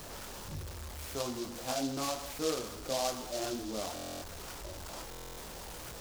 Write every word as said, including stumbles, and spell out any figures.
So you cannot serve God and wealth.